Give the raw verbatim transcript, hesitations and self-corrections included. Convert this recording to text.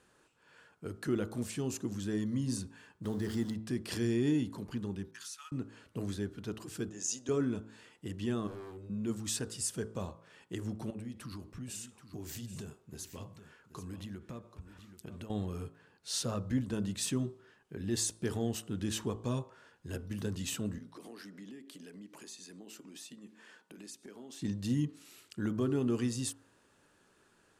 que la confiance que vous avez mise dans des réalités créées, y compris dans des personnes dont vous avez peut-être fait des idoles, eh bien, euh, ne vous satisfait pas et vous conduit toujours plus au vide, n'est-ce pas? Comme le dit le pape dans euh, sa bulle d'indiction, l'espérance ne déçoit pas, la bulle d'indiction du grand jubilé qu'il a mis précisément sous le signe de l'espérance. Il dit, le bonheur ne résiste